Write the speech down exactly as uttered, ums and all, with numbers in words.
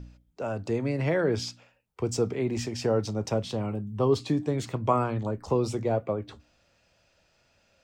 uh, Damian Harris puts up eighty-six yards on the touchdown, and those two things combined like close the gap by like